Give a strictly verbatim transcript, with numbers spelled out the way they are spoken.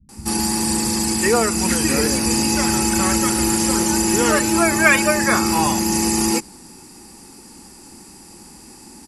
一个是控制节律，一个是一个是这，一个是这啊。